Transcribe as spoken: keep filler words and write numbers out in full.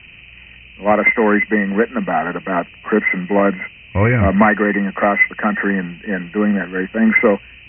a lot of stories being written about it, about Crips and Bloods oh, yeah. uh, migrating across the country and, and doing that very thing. So